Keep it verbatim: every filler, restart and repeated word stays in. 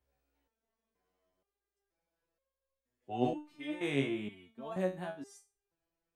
Okay, go ahead and have a